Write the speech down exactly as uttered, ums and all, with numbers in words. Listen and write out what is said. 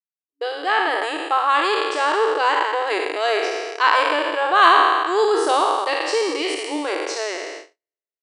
गंगा नदी पहाड़ी चारू कात बहैत अछि आ एकर प्रवाह पूब सँ दक्षिण दिस घुमैत छै।